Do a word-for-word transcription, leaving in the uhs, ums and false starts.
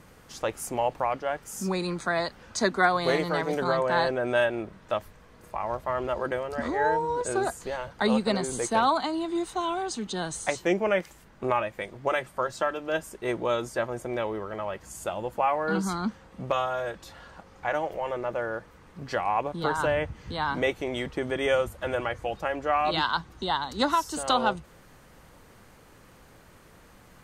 just like small projects. Waiting for it to grow in Waiting and for everything to grow like that. in, and then the flower farm that we're doing right oh, here is, so yeah. Are you going to sell thing. any of your flowers or just? I think when I, not I think, when I first started this, it was definitely something that we were going to like sell the flowers, uh-huh. but I don't want another job yeah. per se. Yeah. Making YouTube videos and then my full-time job. Yeah. Yeah. You'll have to so, still have